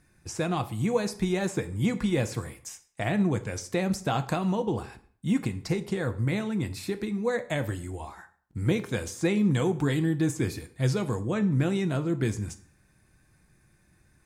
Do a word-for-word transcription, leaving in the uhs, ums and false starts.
Send off U S P S and U P S rates. And with the Stamps dot com mobile app, you can take care of mailing and shipping wherever you are. Make the same no-brainer decision as over one million other businesses.